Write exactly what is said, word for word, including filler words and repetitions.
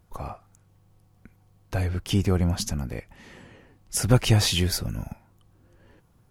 がだいぶ効いておりましたので、椿足重曹の